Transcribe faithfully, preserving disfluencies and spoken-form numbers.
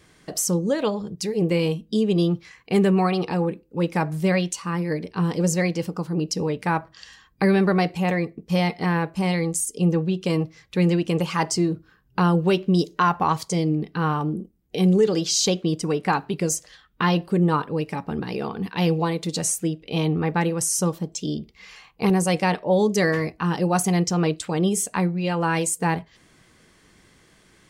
so little during the evening. In the morning, I would wake up very tired. Uh, it was very difficult for me to wake up. I remember my pattern, pa- uh, parents in the weekend, during the weekend, they had to uh, wake me up often um, and literally shake me to wake up because I could not wake up on my own. I wanted to just sleep in. My body was so fatigued. And as I got older, uh, it wasn't until my twenties, I realized that